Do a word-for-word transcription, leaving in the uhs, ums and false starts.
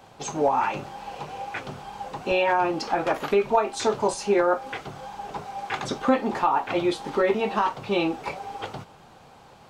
It's wide. And I've got the big white circles here. It's a print and cut. I used the Gradient Hot Pink